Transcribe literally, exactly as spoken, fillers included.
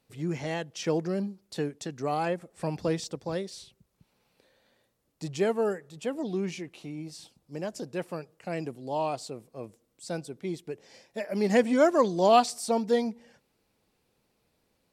if you had children to, to drive from place to place? Did you ever did you ever lose your keys? I mean, that's a different kind of loss of, of sense of peace. But, I mean, have you ever lost something